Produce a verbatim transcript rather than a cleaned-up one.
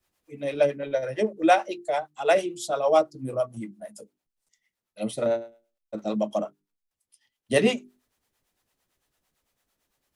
innalillahi wa inna ilaihi raji'un ulaika alaihim salawatu mir rabbihim. Nah itu dalam surat Al-Baqarah. Jadi